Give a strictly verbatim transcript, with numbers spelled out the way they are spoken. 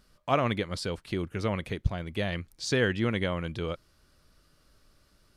I don't want to get myself killed because I want to keep playing the game. Sarah, do you want to go in and do it?